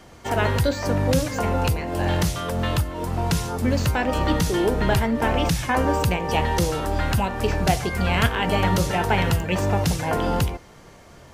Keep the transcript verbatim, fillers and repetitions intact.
seratus sepuluh sentimeter. Blus Paris itu bahan Paris halus dan jatuh. Motif batiknya ada yang beberapa yang restock kembali.